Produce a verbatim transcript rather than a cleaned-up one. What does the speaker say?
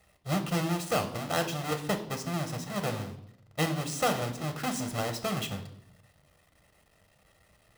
You can yourself imagine the effect this news has had on me, and your silence increases my astonishment.